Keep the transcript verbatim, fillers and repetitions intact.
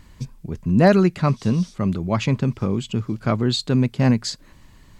with Natalie Compton from the Washington Post, who covers the mechanics